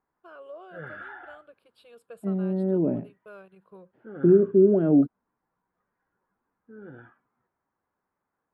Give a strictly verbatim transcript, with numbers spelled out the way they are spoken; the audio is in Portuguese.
Falou, eu tô lembrando que tinha os personagens de É, Todo Mundo ué. em Pânico. Um um é o